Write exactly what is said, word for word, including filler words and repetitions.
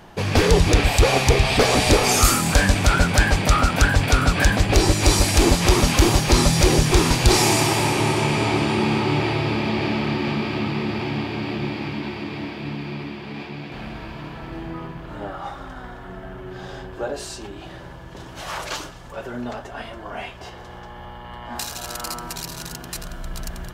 Let us see whether or not I am right.